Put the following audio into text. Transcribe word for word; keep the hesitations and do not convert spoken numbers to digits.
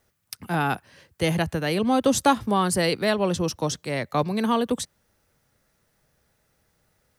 ää, tehdä tätä ilmoitusta, vaan se velvollisuus koskee kaupunginhallituksia.